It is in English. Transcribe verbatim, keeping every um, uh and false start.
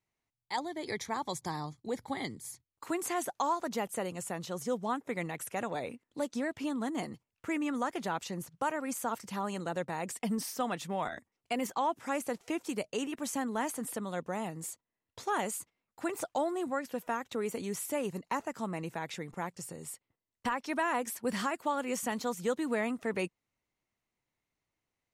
Elevate your travel style with Quince. Quince has all the jet-setting essentials you'll want for your next getaway, like European linen, premium luggage options, buttery soft Italian leather bags, and so much more. And is all priced at fifty to eighty percent less than similar brands. Plus, Quince only works with factories that use safe and ethical manufacturing practices. Pack your bags with high-quality essentials you'll be wearing for vacation.